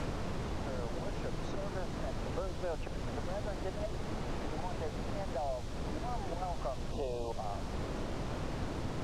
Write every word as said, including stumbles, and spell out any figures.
Uh, worship service at the Burnsville Church of the Brethren today. We want to extend a warm welcome to uh,